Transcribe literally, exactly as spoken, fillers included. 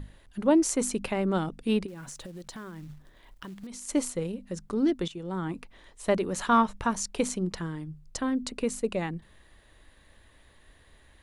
And when Sissy came up, Edie asked her the time, and Miss Sissy, as glib as you like, said it was half past kissing time, time to kiss again.